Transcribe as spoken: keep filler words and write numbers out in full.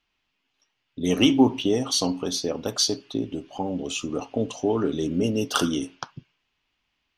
Les Ribeaupierre s'empressèrent d'accepter de prendre sous leur contrôle les Ménétrier.